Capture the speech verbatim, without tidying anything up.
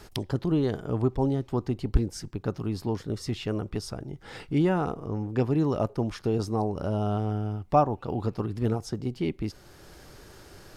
которые выполняют вот эти принципы, которые изложены в Священном Писании. И я говорил о том, что я знал э, пару, у которых двенадцать детей.